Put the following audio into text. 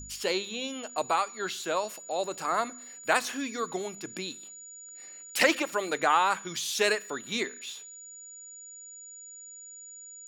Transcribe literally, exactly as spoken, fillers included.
saying about yourself all the time, that's who you're going to be. Take it from the guy who said it for years.